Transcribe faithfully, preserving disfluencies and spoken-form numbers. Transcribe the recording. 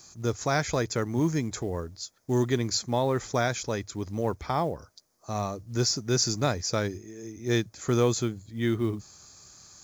the flashlights are moving towards, where we're getting smaller flashlights with more power. Uh, this this is nice. I it for those of you who